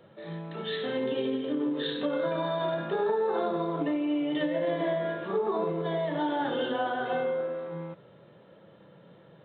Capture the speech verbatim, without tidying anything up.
Τους αγγέλους πάντα ονειρεύομαι, αλλά